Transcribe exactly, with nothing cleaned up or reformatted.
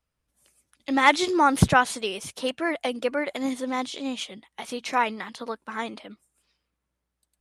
Imagined monstrosities capered and gibbered in his imagination as he tried not to look behind him.